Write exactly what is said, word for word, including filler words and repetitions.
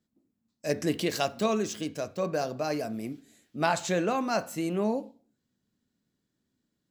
את לקיחתו לשחיטתו בארבעה ימים, מה שלא מצינו